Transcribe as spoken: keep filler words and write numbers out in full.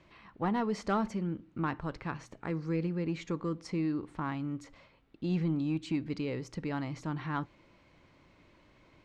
When I was starting my podcast, I really, really struggled to find even YouTube videos, to be honest, on how